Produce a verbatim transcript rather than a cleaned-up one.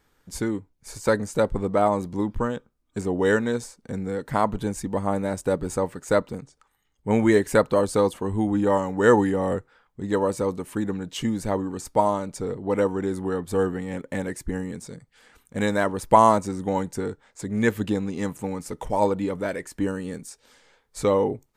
Two, it's the second step of the balance blueprint is awareness, and the competency behind that step is self-acceptance. When we accept ourselves for who we are and where we are, we give ourselves the freedom to choose how we respond to whatever it is we're observing and, and experiencing. And then that response is going to significantly influence the quality of that experience. So